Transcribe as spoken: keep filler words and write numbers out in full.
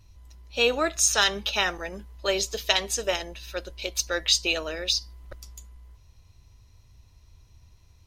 Hayward's son Cameron plays defensive end for the Pittsburgh Steelers.